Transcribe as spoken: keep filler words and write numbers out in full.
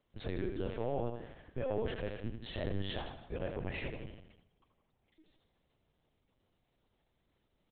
Så i løbet af foråret med overskriften Salmen sang ved reformationen.